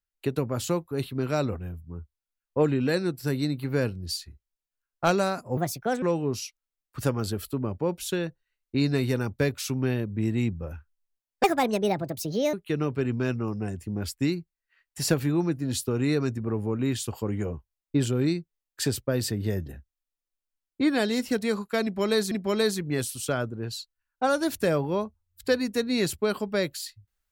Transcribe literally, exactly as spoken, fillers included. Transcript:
και το Πασόκ έχει μεγάλο ρεύμα. Όλοι λένε ότι θα γίνει κυβέρνηση. Αλλά ο, ο βασικός λόγος που θα μαζευτούμε απόψε είναι για να παίξουμε μπυρίμπα. Έχω πάρει μια μπύρα από το ψυγείο και ενώ περιμένω να ετοιμαστεί, της αφηγούμε την ιστορία με την προβολή στο χωριό. Η ζωή ξεσπάει σε γέλια. Είναι αλήθεια ότι έχω κάνει πολλές, πολλές ζημιές στους άντρες, αλλά δεν φταίω εγώ, φταίνουν οι ταινίες που έχω παίξει.